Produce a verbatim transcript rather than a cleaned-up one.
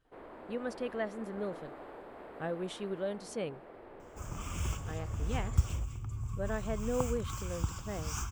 You must take lessons in Milford. I wish you would learn to sing. I acquiesced, but I had no wish to learn to play.